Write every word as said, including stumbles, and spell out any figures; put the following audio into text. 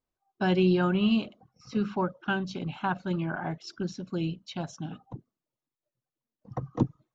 Buddy Yoni, Two-Fork Punch, and Haflinger are exclusively chestnut.